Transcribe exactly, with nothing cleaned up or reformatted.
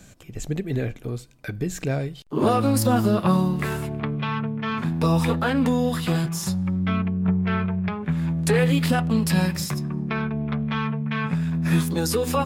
geht es mit dem Inhalt los. Bis gleich. Morgens wache auf, brauche ein Buch jetzt. Der die Klappentext hilft mir sofort.